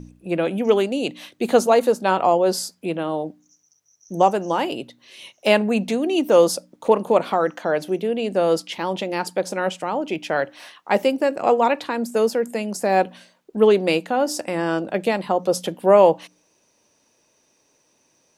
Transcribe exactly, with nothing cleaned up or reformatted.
you know, you really need, because life is not always, you know, love and light. And we do need those quote unquote hard cards. We do need those challenging aspects in our astrology chart. I think that a lot of times those are things that really make us and again, help us to grow.